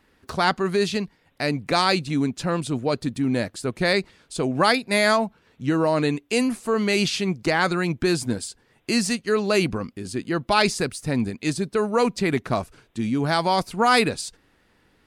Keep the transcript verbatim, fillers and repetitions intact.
Clapper Vision and guide you in terms of what to do next, okay? So right now, you're on an information gathering business. Is it your labrum? Is it your biceps tendon? Is it the rotator cuff? Do you have arthritis?